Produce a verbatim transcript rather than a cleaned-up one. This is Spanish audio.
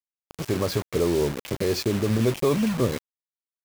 confirmación, pero dudo mucho que haya sido el dos mil ocho dos mil nueve.